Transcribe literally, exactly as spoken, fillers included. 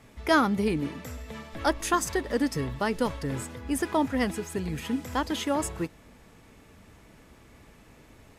Kamdhenu, a trusted additive by doctors, is a comprehensive solution that assures quick